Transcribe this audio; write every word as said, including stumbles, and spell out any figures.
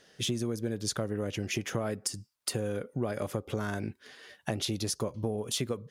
She's always been a discovery writer, and she tried to to write off a plan, and she just got bored. She got